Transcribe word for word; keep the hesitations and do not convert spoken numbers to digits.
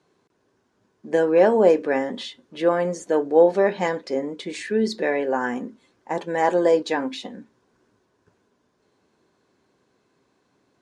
The railway branch joins the Wolverhampton to Shrewsbury line at Madeley Junction.